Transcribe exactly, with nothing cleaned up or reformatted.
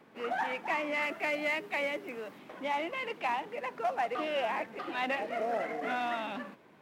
kayak kayak kayak juga. Nyari ada kan kita kau ada. Ada.